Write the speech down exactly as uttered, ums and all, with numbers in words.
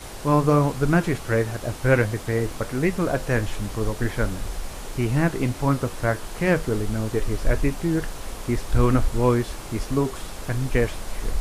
Although the magistrate had apparently paid but little attention to the prisoner, he had in point of fact carefully noted his attitude, his tone of voice, his looks and gesture.